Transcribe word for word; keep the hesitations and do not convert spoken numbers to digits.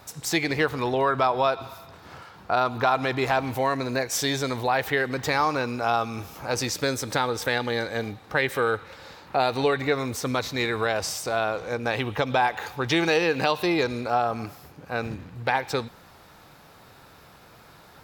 seeking to hear from the Lord about what um, God may be having for him in the next season of life here at Midtown, and um, as he spends some time with his family, and, and pray for uh, the Lord to give him some much needed rest, uh, and that he would come back rejuvenated and healthy, and um, and back to